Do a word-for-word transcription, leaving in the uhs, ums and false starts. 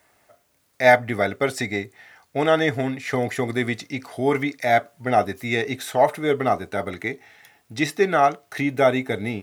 app developer ਸੀਗੇ, ਉਹਨਾਂ ਨੇ ਹੁਣ ਸ਼ੌਂਕ ਸ਼ੌਂਕ ਦੇ ਵਿੱਚ ਇੱਕ ਹੋਰ ਵੀ ਐਪ ਬਣਾ ਦਿੱਤੀ ਹੈ, ਇੱਕ ਸੌਫਟਵੇਅਰ ਬਣਾ ਦਿੱਤਾ ਬਲਕਿ, ਜਿਸ ਦੇ ਨਾਲ ਖਰੀਦਦਾਰੀ ਕਰਨੀ